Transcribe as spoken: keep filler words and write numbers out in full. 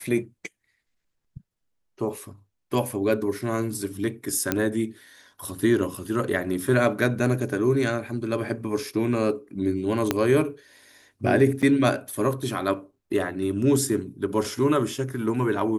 فليك تحفة. تحفة بجد. برشلونة هانز فليك السنة دي خطيرة خطيرة، يعني فرقة بجد. أنا كتالوني، أنا الحمد لله بحب برشلونة من وأنا صغير. مم. بقالي كتير ما اتفرجتش على يعني موسم لبرشلونة بالشكل اللي هما بيلعبوا